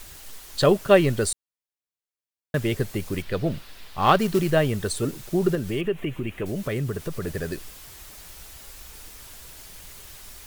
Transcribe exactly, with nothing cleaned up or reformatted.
சௌகா என்ற சொல் வேகத்தை குறிக்கவும், ஆதிதுரிதா என்ற சொல் கூடுதல் வேகத்தை குறிக்கவும் பயன்படுத்தப்படுகிறது.